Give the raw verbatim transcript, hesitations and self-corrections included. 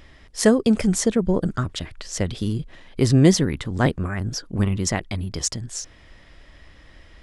"So inconsiderable an object," said he, "is misery to light minds when it is at any distance."